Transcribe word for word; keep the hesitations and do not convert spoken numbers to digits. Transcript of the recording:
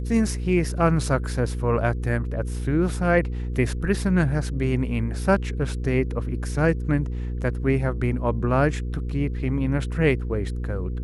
Since his unsuccessful attempt at suicide, this prisoner has been in such a state of excitement that we have been obliged to keep him in a strait-waistcoat.